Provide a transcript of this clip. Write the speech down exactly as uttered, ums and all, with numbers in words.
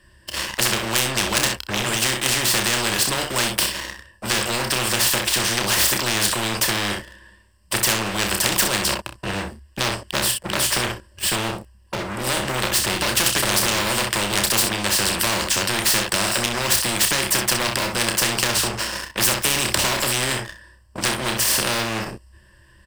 is about when they win it. And, you know, you, as you said earlier, it's not like the order of this fixture realistically is going to determine where the title ends up. Mm-hmm. No, that's that's true. So, we'll let Road at stake, but just because there are other problems doesn't mean this isn't valid, so I do accept that. I mean, Ross, do you expect it to wrap up then at Tynecastle? Is there any part of you that would um,